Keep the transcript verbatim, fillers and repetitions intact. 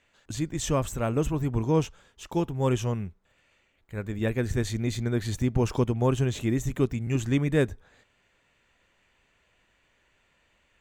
ζήτησε ο Αυστραλός Πρωθυπουργός Σκοτ Μόρισον. Κατά τη διάρκεια της χθεσινής συνέντευξης τύπου, ο Σκοτ Μόρισον ισχυρίστηκε ότι η News Limited